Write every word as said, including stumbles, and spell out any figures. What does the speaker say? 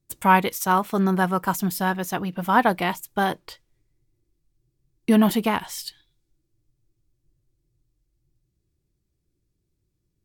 pride itself on the level of customer service that we provide our guests, but you're not a guest.